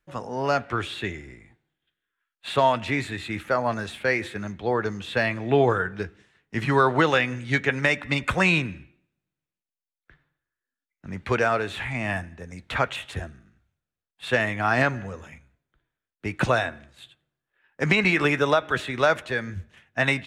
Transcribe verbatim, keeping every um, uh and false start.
leprosy saw Jesus, he fell on his face and implored him, saying, Lord, if you are willing, you can make me clean. And he put out his hand and he touched him, saying, I am willing, be cleansed. Immediately the leprosy left him, and he